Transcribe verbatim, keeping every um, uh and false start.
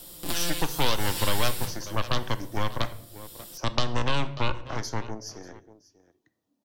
Uscito fuori e sdraiatosi sulla panca di pietra, s'abbandonò un po' ai suoi pensieri.